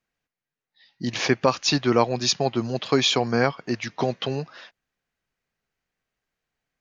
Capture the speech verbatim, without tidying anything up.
Il fait partie de l'arrondissement de Montreuil-sur-Mer et du canton